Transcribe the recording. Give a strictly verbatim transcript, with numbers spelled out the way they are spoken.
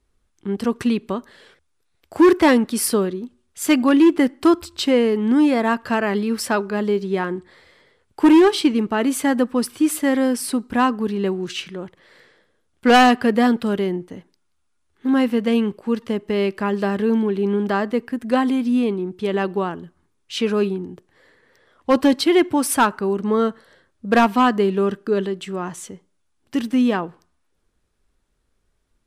Într-o clipă, curtea închisorii se goli de tot ce nu era caraliu sau galerian. Curioșii din Paris se adăpostiseră sub pragurile ușilor. Ploaia cădea în torente. Nu mai vedeai în curte pe caldarâmul inundat decât galerieni în pielea goală și roind. O tăcere posacă urmă bravadei lor gălăgioase. Dârdâiau.